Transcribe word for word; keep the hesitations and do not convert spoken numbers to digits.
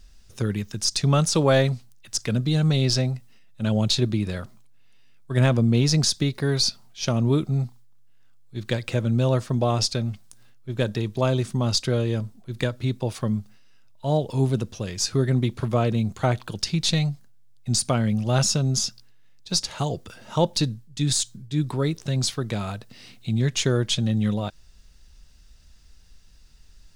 thirtieth. It's two months away. It's going to be amazing, and I want you to be there. We're going to have amazing speakers, Sean Wooten. We've got Kevin Miller from Boston. We've got Dave Bliley from Australia. We've got people from all over the place who are going to be providing practical teaching, inspiring lessons, just help, help to do, do great things for God in your church and in your life.